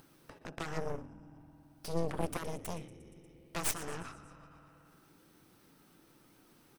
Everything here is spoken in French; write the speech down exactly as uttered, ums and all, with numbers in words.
apparemment d'une brutalité pas sans heure.